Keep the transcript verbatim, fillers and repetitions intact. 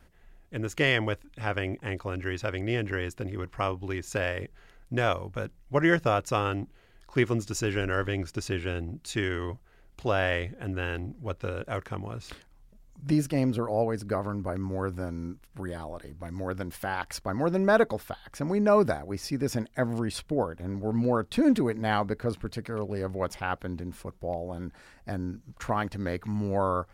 in this game with having ankle injuries, having knee injuries, then he would probably say no. But what are your thoughts on Cleveland's decision, Irving's decision to play, and then what the outcome was? These games are always governed by more than reality, by more than facts, by more than medical facts. And we know that. We see this in every sport, and we're more attuned to it now because particularly of what's happened in football and, and trying to make more